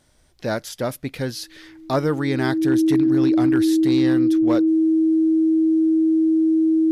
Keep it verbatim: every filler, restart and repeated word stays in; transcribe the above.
that stuff because other reenactors didn't really understand what